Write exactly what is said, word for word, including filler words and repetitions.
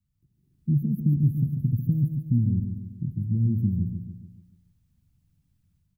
The first note is set to the first node, which is wave mode.